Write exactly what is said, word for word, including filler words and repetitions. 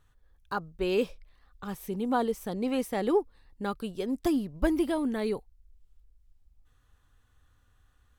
అబ్బే, ఆ సినిమాలో సన్నివేశాలు నాకు ఎంత ఇబ్బందిగా ఉన్నాయో.